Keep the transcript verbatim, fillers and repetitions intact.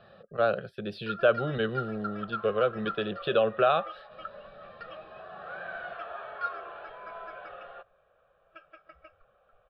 Voilà, c'est des sujets tabous, mais vous, vous vous dites, bah voilà, vous mettez les pieds dans le plat.